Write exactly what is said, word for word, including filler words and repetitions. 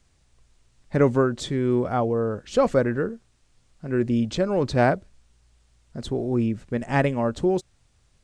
head over to our shelf editor under the General tab. That's what we've been adding our tools.